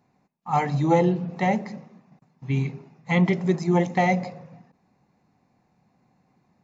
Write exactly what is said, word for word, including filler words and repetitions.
our U L tag. We end it with U L tag.